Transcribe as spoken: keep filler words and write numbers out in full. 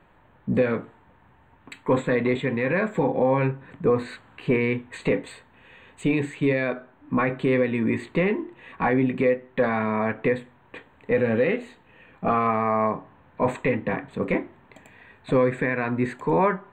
the consolidation error for all those k steps. Since here my k value is ten, I will get uh, test error rates uh, of ten times. Okay, so if I run this code,